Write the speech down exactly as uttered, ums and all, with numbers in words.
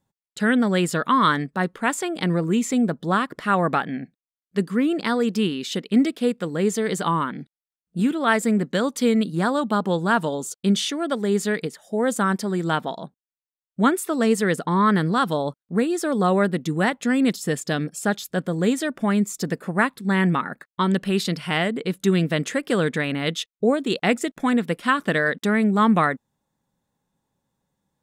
Turn the laser on by pressing and releasing the black power button. The green L E D should indicate the laser is on. Utilizing the built-in yellow bubble levels, ensure the laser is horizontally level. Once the laser is on and level, raise or lower the Duet drainage system such that the laser points to the correct landmark on the patient head if doing ventricular drainage or the exit point of the catheter during lumbar.